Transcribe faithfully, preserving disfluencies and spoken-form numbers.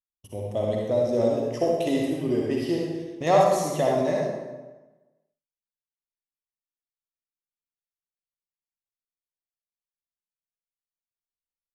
Not vermekten ziyade çok keyifli duruyor. Peki ne yazmışsın kendine?